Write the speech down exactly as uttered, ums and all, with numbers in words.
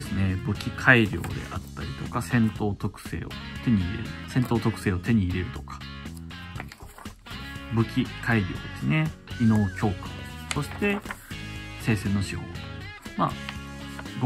ですね、武器改良であったりとか、戦闘特性を手に入れる。戦闘特性を手に入れるとか、武器改良ですね。異能強化を。そして、聖戦の司法。まあ、